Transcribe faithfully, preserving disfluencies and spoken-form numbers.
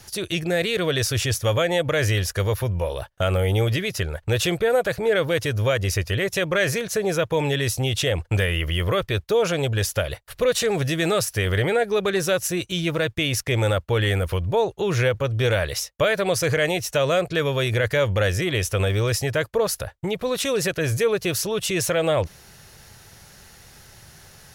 игнорировали существование бразильского футбола. Оно и неудивительно. На чемпионатах мира в эти два десятилетия бразильцы не запомнились ничем, да и в Европе тоже не блистали. Впрочем, в девяностые времена глобализации и европейской монополии на футбол уже подбирались. Поэтому сохранить талантливого игрока в Бразилии становилось не так просто. Не получилось это сделать и в случае с Роналдо.